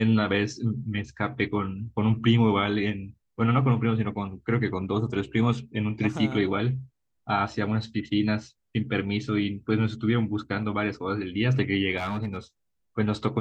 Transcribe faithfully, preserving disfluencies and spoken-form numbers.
en una vez me escapé con, con un primo igual en, bueno, no con un primo, sino con, creo que con dos o tres primos en un triciclo Ajá. igual, hacia unas piscinas sin permiso y pues nos estuvieron buscando varias horas del día hasta que llegamos y nos, pues nos tocó